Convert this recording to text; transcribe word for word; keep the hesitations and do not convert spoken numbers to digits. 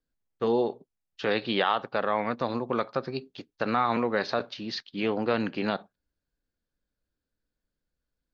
तो जो है कि याद कर रहा हूं मैं, तो हम लोग को लगता था कि कितना हम लोग ऐसा चीज किए होंगे अनगिनत।